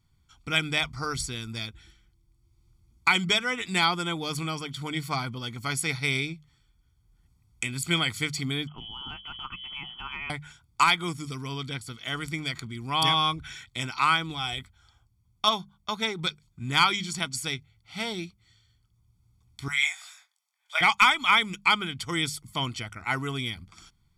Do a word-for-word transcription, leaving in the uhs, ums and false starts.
But I'm that person that I'm better at it now than I was when I was like twenty-five. But like if I say hey, and it's been like fifteen minutes, I, I go through the Rolodex of everything that could be wrong. Yep. And I'm like, oh, okay. But now you just have to say, hey, breathe. Like I'm, I'm, I'm a notorious phone checker. I really am.